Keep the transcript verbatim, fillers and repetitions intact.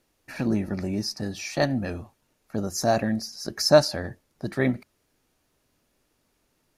Initially released as "Shenmue" for the Saturn's successor, the Dreamcast.